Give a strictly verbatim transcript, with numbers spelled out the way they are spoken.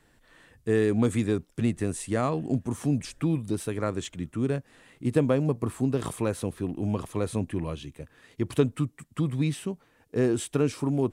uma vida penitencial, um profundo estudo da Sagrada Escritura e também uma profunda reflexão, uma reflexão teológica. E, portanto, tudo, tudo isso uh, se transformou